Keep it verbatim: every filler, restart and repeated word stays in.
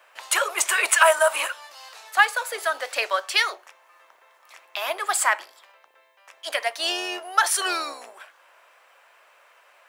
Tell Mister It's I love you. Soy sauce is on the table too. And wasabi. Itadakimasu!